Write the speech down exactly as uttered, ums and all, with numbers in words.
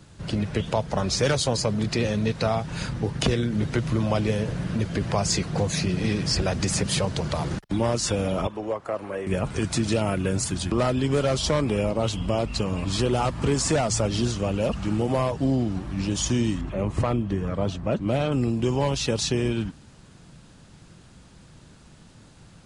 Qui ne peut pas prendre ses responsabilités, un État auquel le peuple malien ne peut pas se confier. Et c'est la déception totale. Moi, c'est Aboubakar Maïga, étudiant à l'Institut. La libération de Rajbat, je l'ai appréciée à sa juste valeur du moment où je suis un fan de Rajbat. Mais nous devons chercher